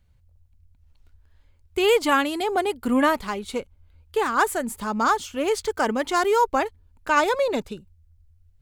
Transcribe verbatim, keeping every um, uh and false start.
તે જાણીને મને ઘૃણા થાય છે કે આ સંસ્થામાં શ્રેષ્ઠ કર્મચારીઓ પણ કાયમી નથી.